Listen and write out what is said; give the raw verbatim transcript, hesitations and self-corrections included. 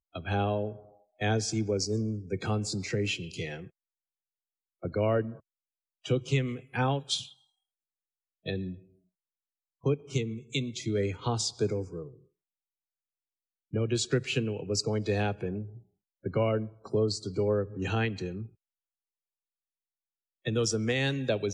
of how, as he was in the concentration camp, a guard took him out and put him into a hospital room. No description of what was going to happen. The guard closed the door behind him. And there was a man that was